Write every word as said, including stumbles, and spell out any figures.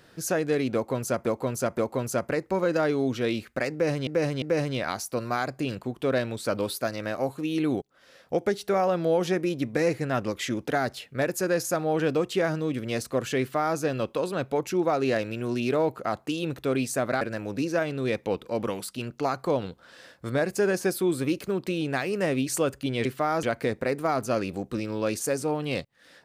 Insideri dokonca, dokonca, dokonca predpovedajú, že ich predbehne behne, behne Aston Martin, ku ktorému sa dostaneme o chvíľu. Opäť to ale môže byť beh na dlhšiu trať. Mercedes sa môže dotiahnuť v neskoršej fáze, no to sme počúvali aj minulý rok a tým, ktorý sa vrátenemu dizajnu je pod obrovským tlakom. V Mercedese sú zvyknutí na iné výsledky než fáz, aké predvádzali v uplynulej sezóne.